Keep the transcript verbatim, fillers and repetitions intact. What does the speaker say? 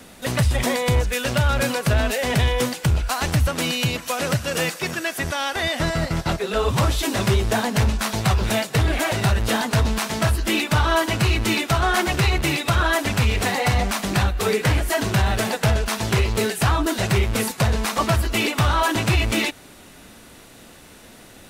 दिलदार नजारे हैं आज ज़मीं पर उतरे कितने सितारे हैं। अगलो होश नमी दानम हम है दिल है और जानम बस दीवानगी दीवानगी दीवानगी है ना कोई रहसन ना रहबर ये इल्जाम लगे किस पर बस दीवानगी दी